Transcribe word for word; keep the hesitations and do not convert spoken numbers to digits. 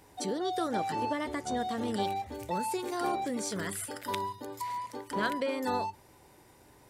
じゅうにとうのカピバラたちのために温泉がオープンします。南米の